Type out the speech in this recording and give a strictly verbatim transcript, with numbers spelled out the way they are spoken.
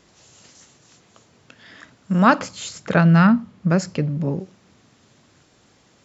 матч страна баскетбол